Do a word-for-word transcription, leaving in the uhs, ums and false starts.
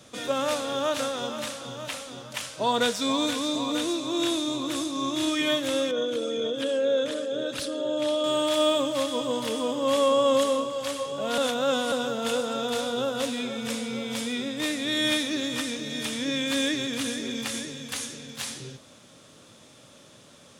منم آرزوی تو